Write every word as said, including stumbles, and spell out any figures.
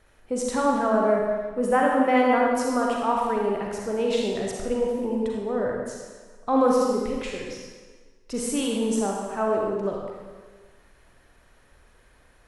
His tone, however, was that of a man not so much offering an explanation as putting a thing into words, almost into pictures, to see himself how it would look.